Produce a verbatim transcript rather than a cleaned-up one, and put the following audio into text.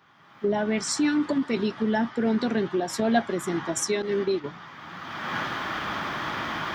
La versión con película pronto reemplazó la presentación en vivo.